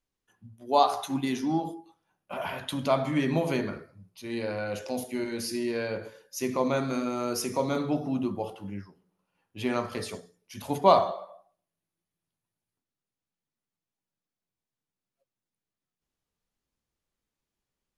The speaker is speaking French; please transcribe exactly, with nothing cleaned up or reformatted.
Boire tous les jours, euh, tout abus est mauvais même. C'est, euh, je pense que c'est euh, c'est quand même euh, c'est quand même beaucoup de boire tous les jours. J'ai l'impression. Tu trouves pas?